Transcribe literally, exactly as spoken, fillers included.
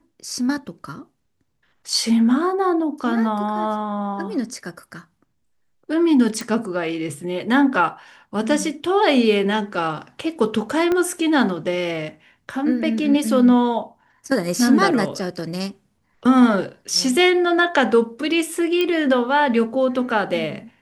島とか？島なのか島って感じ。海のな。近くか。海の近くがいいですね。なんか、うん。私とはいえ、なんか、結構都会も好きなので、完うんうん璧にそうんうん。の、そうだね。なん島になっちゃだろうとね。う、うん、自ね。然の中どっぷりすぎるのは旅行とうんうん。かで